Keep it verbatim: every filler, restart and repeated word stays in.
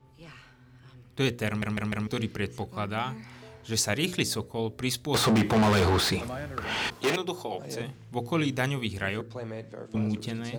To je termín, ktorý predpokladá, že sa rýchly sokol prispôsobí pomalej husi. Jednoducho obce v okolí daňových rajov nútené